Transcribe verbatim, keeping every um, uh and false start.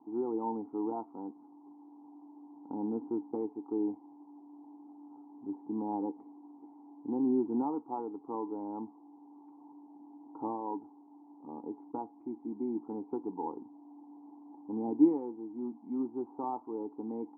really only for reference. And this is basically the schematic. And then you use another part of the program called uh, Express P C B printed circuit board. And the idea is, is you use this software to make